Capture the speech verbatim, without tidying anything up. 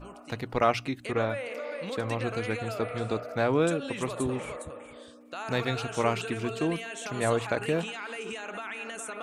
takie porażki, które cię może też w jakimś stopniu dotknęły? Po prostu największe porażki w życiu? Czy miałeś takie?